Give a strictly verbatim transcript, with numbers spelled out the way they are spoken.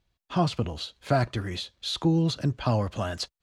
Hospitals, factories, schools, and power plants